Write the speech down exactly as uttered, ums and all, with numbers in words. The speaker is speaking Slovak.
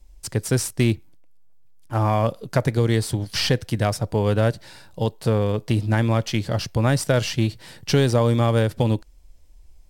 cesty. A kategórie sú všetky, dá sa povedať, od tých najmladších až po najstarších. Čo je zaujímavé v ponuke